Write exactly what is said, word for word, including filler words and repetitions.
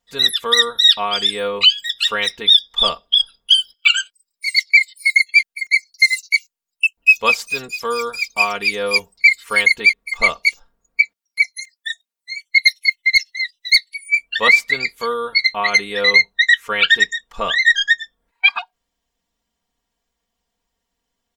Captain Fur Audio Frantic Pup. Bustin' Fur Audio Frantic Pup. Bustin' Fur Audio Frantic Pup.